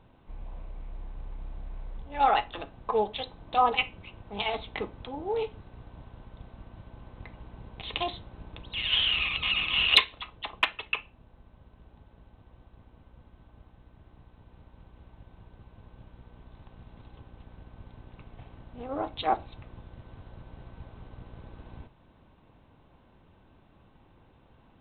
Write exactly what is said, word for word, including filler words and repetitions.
Alright, tämä kutsut tuonne. Äsken tuli. Äsken. Roger.